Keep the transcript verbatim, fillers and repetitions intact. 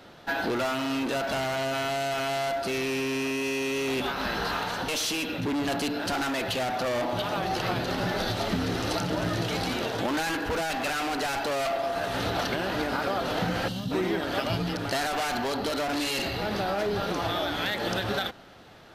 কুলং যতাতি এশিক পুণ্যতীর্থ নামে খ্যাত উনানপুরা গ্রামজাত তেরোবাদ বৌদ্ধ ধর্মের